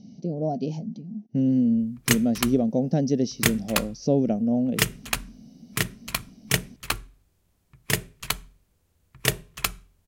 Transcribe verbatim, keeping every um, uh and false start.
场落伫现场。嗯，伊嘛是希望讲趁即个时阵，吼，所有人拢会。